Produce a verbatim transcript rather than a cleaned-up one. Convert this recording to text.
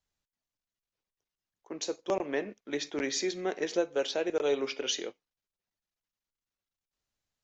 Conceptualment, l'historicisme és l'adversari de la Il·lustració.